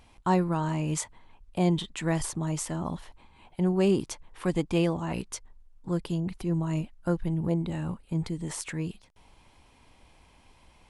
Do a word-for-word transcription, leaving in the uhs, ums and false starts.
I rise and dress myself and wait for the daylight, looking through my open window into the street.